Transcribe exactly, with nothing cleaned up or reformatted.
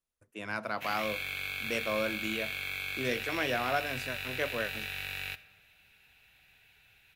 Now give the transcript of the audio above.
tiene atrapado de todo el día. Y de hecho me llama la atención que pues